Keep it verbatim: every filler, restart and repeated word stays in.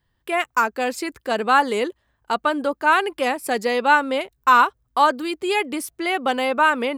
केँ आकर्षित करबा लेल अपन दोकानकेँ सजयबामे आ अद्वितीय डिस्प्ले बनयबामे